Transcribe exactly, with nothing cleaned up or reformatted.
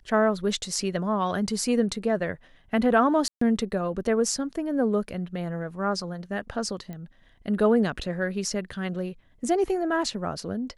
Charles wished to see them all, and to see them together, and had almost turned to go, but there was something in the look and manner of Rosalind that puzzled him, and going up to her, he said kindly, "Is anything the matter, Rosalind?"